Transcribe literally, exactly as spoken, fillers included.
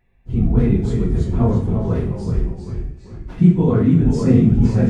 He waves with his powerful blades. People are even saying he has